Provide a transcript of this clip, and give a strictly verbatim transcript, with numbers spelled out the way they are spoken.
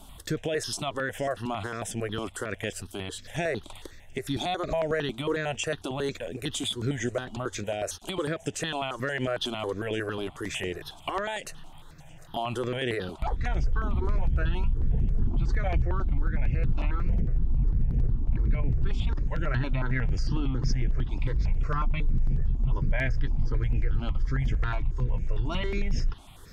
to a place that's not very far from my house, and we go try to catch some fish. Hey, if you haven't already, go down, check the link, and get you some Hoosier Back merchandise. It would help the channel out very much, and I would really, really appreciate it. All right, on to the video. Kind of spur of the moment thing. Just got off work, and we're going to head down and go fishing. We're going to head down here to the slough and see if we can catch some crappie on a basket so we can get another freezer bag full of fillets.